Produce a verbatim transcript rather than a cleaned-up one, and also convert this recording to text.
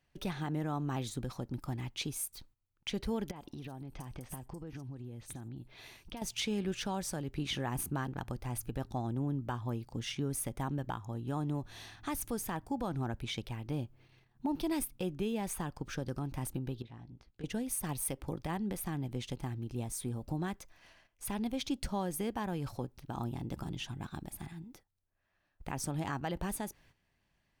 که همه را مجذوب خود می کند چیست؟ چطور در ایران تحت سرکوب جمهوری اسلامی که از چهل و چهار سال پیش رسما و با تصویب قانون بهایی کشی و ستم به بهاییان و حذف و سرکوب آنها را پیشه کرده، ممکن است عده‌ای از سرکوب شدگان تصمیم بگیرند به جای سرسپردن به سرنوشت تحمیلی از سوی حکومت، سرنوشتی تازه برای خود و آیندگانشان رقم بزنند. در سالهای اول پس از